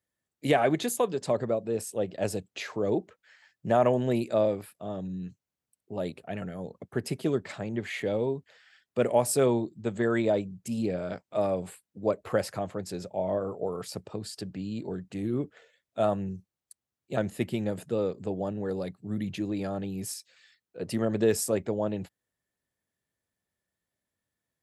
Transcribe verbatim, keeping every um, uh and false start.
Yeah, I would just love to talk about this, like, as a trope, not only of, um, like, I don't know, a particular kind of show, but also the very idea of what press conferences are or are supposed to be or do. Um, yeah, I'm thinking of the the one where, like, Rudy Giuliani's uh, do you remember this? Like, the one in